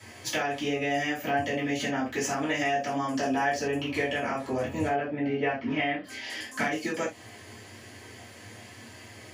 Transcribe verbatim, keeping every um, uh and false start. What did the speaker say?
Install किए गए हैं। फ्रंट एनिमेशन आपके सामने है। तमाम तरह लाइट्स और इंडिकेटर आपको वर्किंग हालत में दी जाती हैं। गाड़ी के ऊपर